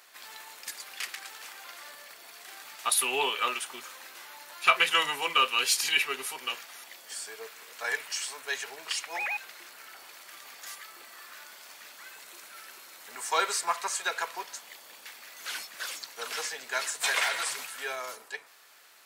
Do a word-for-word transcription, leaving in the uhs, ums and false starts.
Achso, alles gut. Ich habe mich nur gewundert, weil ich die nicht mehr gefunden habe. Ich sehe da, da hinten sind welche rumgesprungen. Wenn du voll bist, mach das wieder kaputt. Damit das nicht die ganze Zeit an ist und wir entdecken.